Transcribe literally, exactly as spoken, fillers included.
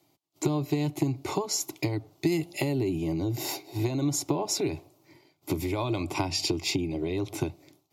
Dá bheith in post ar bith eile dhéanamh bhenim a spásire. Ba bhreálam taistil tí na réalta.